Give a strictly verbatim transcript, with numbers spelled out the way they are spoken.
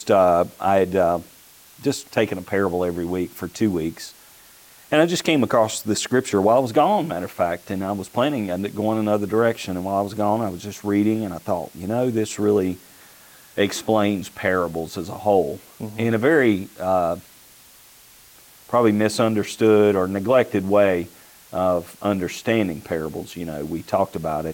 Uh, I had uh, just taken a parable every week for two weeks. And I just came across this scripture while I was gone, matter of fact, and I was planning on going another direction. And while I was gone, I was just reading, and I thought, you know, this really explains parables as a whole mm-hmm. in a very uh, probably misunderstood or neglected way of understanding parables. You know, we talked about it.